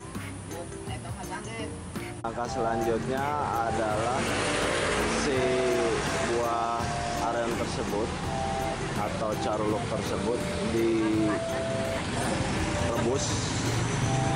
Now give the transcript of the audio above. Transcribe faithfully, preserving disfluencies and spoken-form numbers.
Langkah selanjutnya adalah si buah aren tersebut atau caruluk tersebut direbus